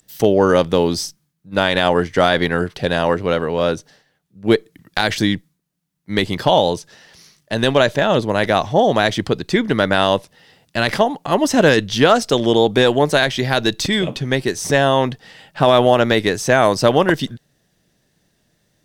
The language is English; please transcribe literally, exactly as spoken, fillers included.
four of those nine hours driving or ten hours, whatever it was, with actually making calls. And then what I found is when I got home, I actually put the tube to my mouth, and I come, almost had to adjust a little bit once I actually had the tube to make it sound how I want to make it sound. So I wonder if you...